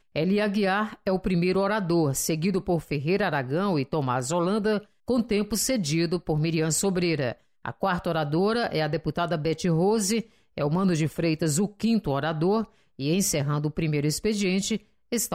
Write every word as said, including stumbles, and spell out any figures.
Eli Aguiar é o primeiro orador, seguido por Ferreira Aragão e Tomás Holanda, com tempo cedido por Miriam Sobreira. A quarta oradora é a deputada Bete Rose, Elmano de Freitas o quinto orador e, encerrando o primeiro expediente, está